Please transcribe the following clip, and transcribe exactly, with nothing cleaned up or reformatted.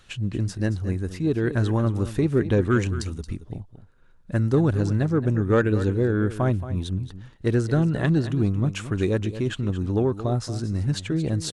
incidentally the theater as one of the favorite diversions of the people. And though it has never been regarded as a very refined amusement, it has done and is doing much for the education of the lower classes in the history and